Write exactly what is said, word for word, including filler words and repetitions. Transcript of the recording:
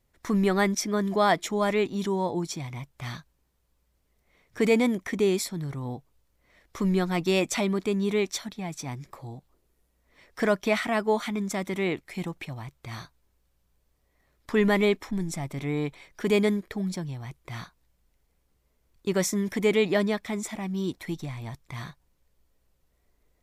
분명한 증언과 조화를 이루어 오지 않았다. 그대는 그대의 손으로 분명하게 잘못된 일을 처리하지 않고 그렇게 하라고 하는 자들을 괴롭혀왔다. 불만을 품은 자들을 그대는 동정해왔다. 이것은 그대를 연약한 사람이 되게 하였다.